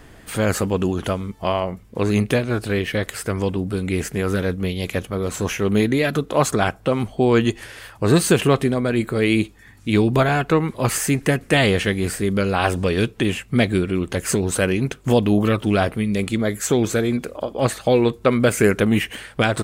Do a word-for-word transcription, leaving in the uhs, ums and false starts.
felszabadultam a, az internetre, és elkezdtem vadul böngészni az eredményeket, meg a social médiát, ott azt láttam, hogy az összes latin-amerikai jó barátom, az szinte teljes egészében lázba jött, és megőrültek szó szerint. Vadul gratulált mindenki, meg szó szerint azt hallottam, beszéltem is, váltottam